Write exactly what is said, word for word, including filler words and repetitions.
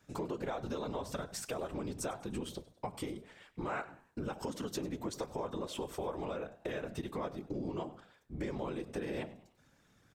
Secondo grado della nostra scala armonizzata, giusto? Ok, ma la costruzione di questo accordo, la sua formula era, ti ricordi, uno, bemolle tre,